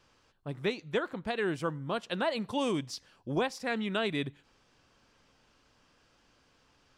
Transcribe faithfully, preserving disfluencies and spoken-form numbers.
Like, they their competitors are much, and that includes West Ham United,